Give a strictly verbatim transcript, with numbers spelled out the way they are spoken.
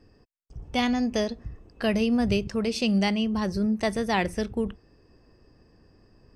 त्यानंतर कढईमध्ये थोडे शेंगदाणे भाजून त्याचा जाडसर कूट